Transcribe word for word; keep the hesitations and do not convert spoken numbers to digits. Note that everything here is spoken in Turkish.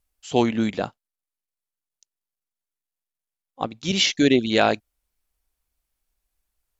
Soyluyla. Abi giriş görevi ya.